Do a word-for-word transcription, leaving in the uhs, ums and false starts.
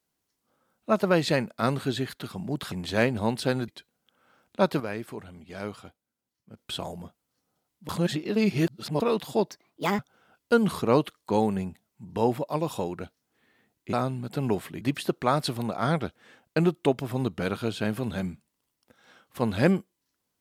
Laten wij zijn aangezicht tegemoet gaan, in zijn hand zijn het. Laten wij voor hem juichen met psalmen. Een groot God, ja, een groot koning boven alle goden. Aan met een loflied. De diepste plaatsen van de aarde en de toppen van de bergen zijn van hem. Van hem